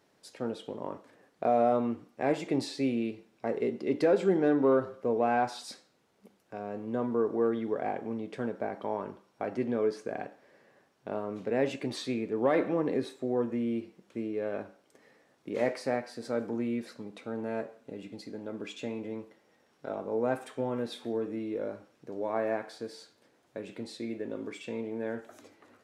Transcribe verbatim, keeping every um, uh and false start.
Let's turn this one on. Um, as you can see, I, it, it does remember the last uh, number where you were at when you turn it back on. I did notice that. Um, but as you can see, the right one is for the the uh, the x-axis, I believe. So let me turn that. As you can see, the numbers changing. Uh, the left one is for the uh, the y-axis. As you can see, the numbers changing there.